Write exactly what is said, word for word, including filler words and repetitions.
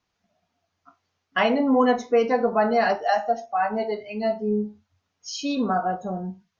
Einen Monat später gewann er als erster Spanier den Engadin Ski-Marathon.